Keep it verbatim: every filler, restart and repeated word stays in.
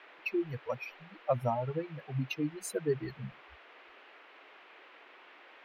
Obyčejně plaští a zároveň neobyčejně sebevědomý.